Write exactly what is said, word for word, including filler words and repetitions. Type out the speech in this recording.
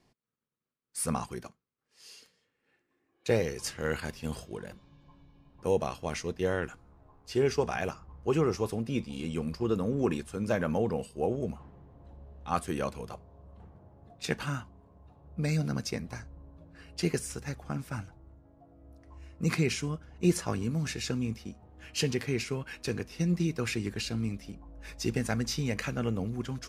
司马回道：“这词儿还挺唬人，都把话说颠了。其实说白了，不就是说从地底涌出的浓雾里存在着某种活物吗？”阿翠摇头道：“只怕没有那么简单，这个词太宽泛了。你可以说一草一木是生命体，甚至可以说整个天地都是一个生命体。即便咱们亲眼看到了浓雾中